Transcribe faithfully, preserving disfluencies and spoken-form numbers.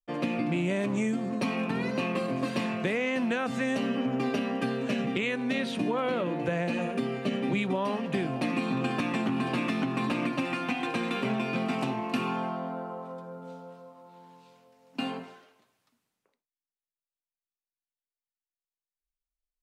me and you. There's nothing in this world that we won't do.